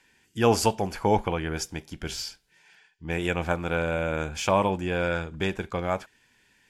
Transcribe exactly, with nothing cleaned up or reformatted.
heel zot aan het goochelen geweest met kippers. Met een of andere Charles die uh, beter kon uit.